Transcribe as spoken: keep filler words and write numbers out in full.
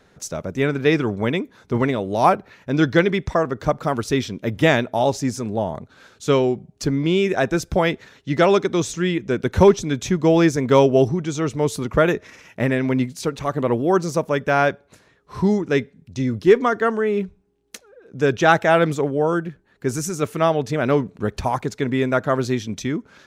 stuff. At the end of the day, they're winning. They're winning a lot, and they're going to be part of a cup conversation again all season long. So to me, at this point, you got to look at those three, the, the coach and the two goalies, and go, well, who deserves most of the credit? And then when you start talking about awards and stuff like that, who, like, do you give Montgomery the Jack Adams Award? Because this is a phenomenal team. I know Rick Tocchet's going to be in that conversation too.